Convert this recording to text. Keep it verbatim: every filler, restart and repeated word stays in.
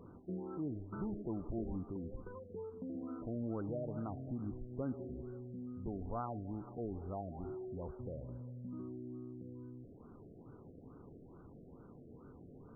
Exulta o povo inteiro. Com o olhar naquele instante do vale ousado e austero.